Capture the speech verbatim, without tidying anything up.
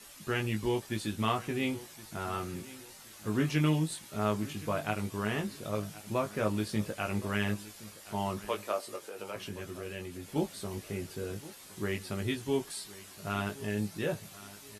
brand new book. This is Marketing um, Originals, uh, which is by Adam Grant. I like uh, listening to Adam Grant on podcasts that I've heard. I've actually never read any of his books, so I'm keen to read some of his books. Uh, and yeah,